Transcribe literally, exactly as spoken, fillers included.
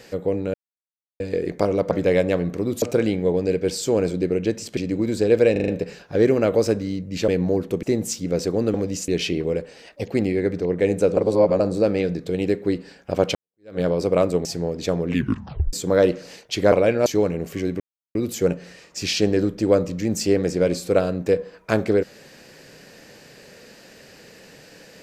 con eh, parla capita che andiamo in produzione altre lingue con delle persone su dei progetti specifici di cui tu sei referente, avere una cosa di diciamo molto più intensiva secondo me è piacevole, e quindi ho capito, ho organizzato una pausa pranzo da me, ho detto venite qui, la facciamo qui da me la pausa pranzo, massimo diciamo libero, adesso magari ci parla in un'azione, in ufficio di produzione, si scende tutti quanti giù insieme, si va al ristorante, anche per